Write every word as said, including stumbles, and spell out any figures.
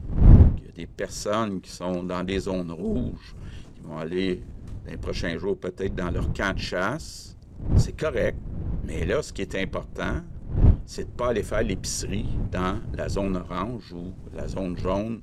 Il y a des personnes qui sont dans des zones rouges, qui vont aller, dans les prochains jours, peut-être dans leur camp de chasse. C'est correct. Mais là, ce qui est important, c'est de ne pas aller faire l'épicerie dans la zone orange ou la zone jaune